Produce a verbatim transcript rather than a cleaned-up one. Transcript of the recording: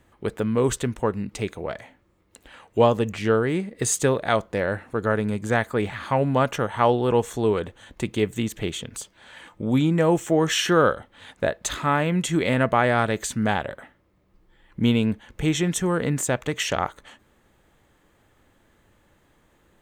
with the most important takeaway. While the jury is still out there regarding exactly how much or how little fluid to give these patients, we know for sure that time to antibiotics matter, meaning patients who are in septic shock